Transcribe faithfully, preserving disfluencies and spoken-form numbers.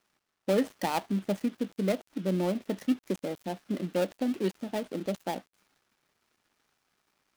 Volksgarten verfügte zuletzt über neun Vertriebsgesellschaften in Deutschland, Österreich und der Schweiz.